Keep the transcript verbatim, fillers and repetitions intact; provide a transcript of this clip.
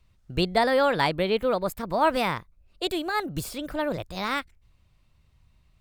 বিদ্যালয়ৰ লাইব্ৰেৰীটোৰ অৱস্থা বৰ বেয়া। এইটো ইমান বিশৃংখল আৰু লেতেৰা।